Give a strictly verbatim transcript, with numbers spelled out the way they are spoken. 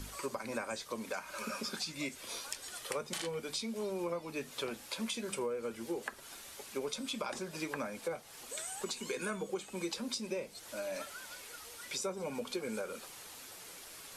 많이 나가실 겁니다. 솔직히 저 같은 경우에도 친구하고 이제 저 참치를 좋아해가지고 요거 참치 맛을 드리고 나니까 솔직히 맨날 먹고 싶은 게 참치인데 에, 비싸서 못 먹죠 맨날은.